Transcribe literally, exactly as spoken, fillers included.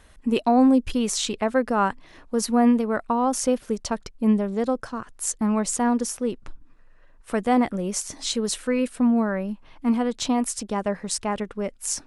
The only peace she ever got was when they were all safely tucked in their little cots and were sound asleep. For then, at least, she was free from worry and had a chance to gather her scattered wits.